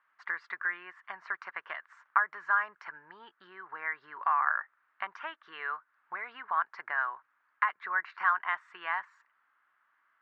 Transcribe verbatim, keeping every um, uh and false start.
master's degrees and certificates are designed to meet you where you are and take you where you want to go. At Georgetown S C S,